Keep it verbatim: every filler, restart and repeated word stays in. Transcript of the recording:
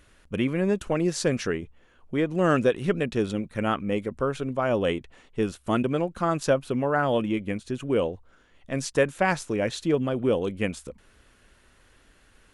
But even in the twentieth century, we had learned that hypnotism cannot make a person violate his fundamental concepts of morality against his will, and steadfastly I steeled my will against them.